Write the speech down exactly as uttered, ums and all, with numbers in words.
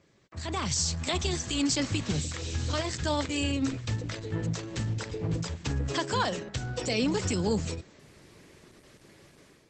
חדש, קרקר סין של פיטנס. הולך טוב עם... הכל. טעים וטירוף.